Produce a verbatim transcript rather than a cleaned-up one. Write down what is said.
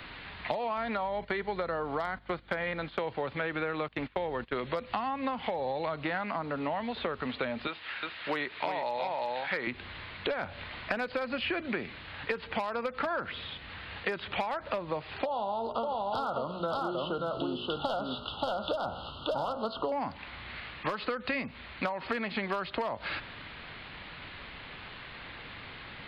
Oh, I know, people that are racked with pain and so forth, maybe they're looking forward to it. But on the whole, again, under normal circumstances, we, we all, all hate death. And it's as it should be. It's part of the curse. It's part of the fall of Adam that we should, that we should test, test death. All right, let's go on. Verse thirteen. No, finishing verse twelve.